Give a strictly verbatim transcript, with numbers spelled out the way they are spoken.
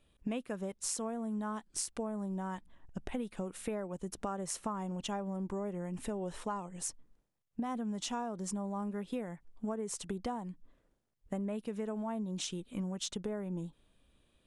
Make of it, soiling not, spoiling not, a petticoat fair with its bodice fine, which I will embroider and fill with flowers. Madam, the child is no longer here. What is to be done? Then make of it a winding sheet in which to bury me.